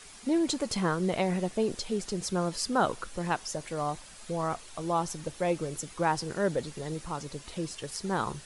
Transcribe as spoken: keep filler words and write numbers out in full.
Nearer to the town, the air had a faint taste and smell of smoke, perhaps, after all, more a loss of the fragrance of grass and herbage than any positive taste or smell.